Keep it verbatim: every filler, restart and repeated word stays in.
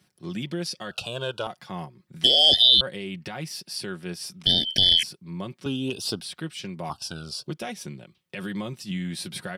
Libris Arcana dot com. They are a dice service that has monthly subscription boxes with dice in them. Every month you subscribe